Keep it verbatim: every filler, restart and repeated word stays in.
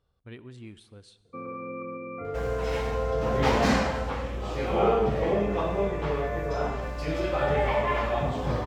But it was useless.